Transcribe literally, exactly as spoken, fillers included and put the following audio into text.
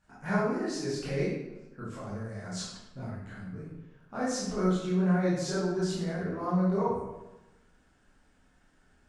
"How is this, Kate?" her father asked, not unkindly. "I supposed you and I had settled this matter long ago."